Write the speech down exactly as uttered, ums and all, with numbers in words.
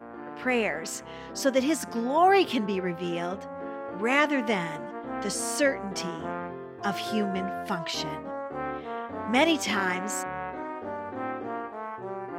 prayers so that His glory can be revealed rather than the certainty of human function. Many times,